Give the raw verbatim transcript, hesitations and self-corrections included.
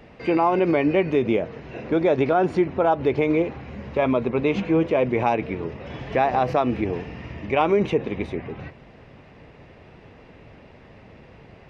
चुनाव ने मैंडेट दे दिया, क्योंकि अधिकांश सीट पर आप देखेंगे, चाहे मध्य प्रदेश की हो, चाहे बिहार की हो, चाहे आसाम की हो, ग्रामीण क्षेत्र की सीट होती है।